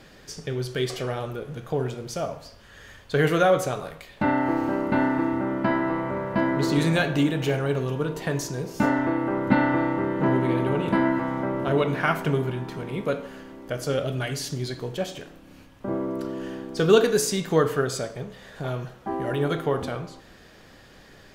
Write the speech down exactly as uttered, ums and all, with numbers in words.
It was based around the, the chords themselves. So here's what that would sound like. I'm just using that D to generate a little bit of tenseness and moving it into an E. I wouldn't have to move it into an E, but that's a, a nice musical gesture. So if we look at the C chord for a second, um, you already know the chord tones.